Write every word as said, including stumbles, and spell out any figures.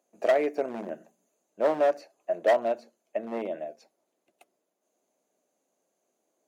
Trije terminen. No net en dan net en nea net.